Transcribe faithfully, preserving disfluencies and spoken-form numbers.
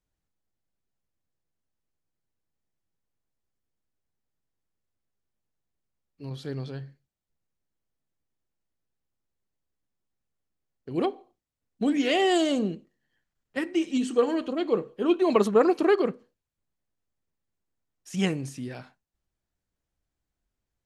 No sé, no sé. ¿Seguro? Muy bien. Eddie, y superamos nuestro récord. El último para superar nuestro récord. Ciencia.